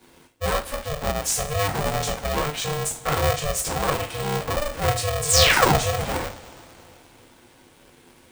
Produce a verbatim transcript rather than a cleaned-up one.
Not forgetting the severe allergic reactions, allergies to lidocaine, or the proteins in the